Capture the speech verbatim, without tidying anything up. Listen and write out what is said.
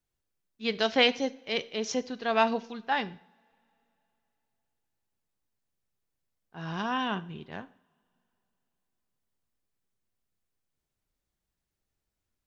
Y entonces este, e- ese es tu trabajo full time. Ah, mira.